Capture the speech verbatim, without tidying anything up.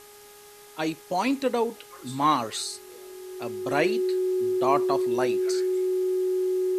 I pointed out Mars, a bright dot of light.